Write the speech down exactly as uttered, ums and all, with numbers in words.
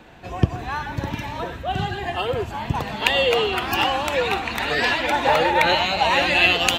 Ừ. Ê.